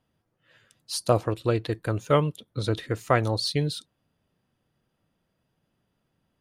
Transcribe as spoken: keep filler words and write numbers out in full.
Stafford later confirmed that her final scenes